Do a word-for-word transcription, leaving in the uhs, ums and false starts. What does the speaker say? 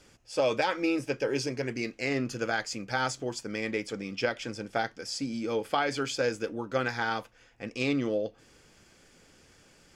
So that means that there isn't going to be an end to the vaccine passports, the mandates, or the injections. In fact, the C E O of Pfizer says that we're going to have an annual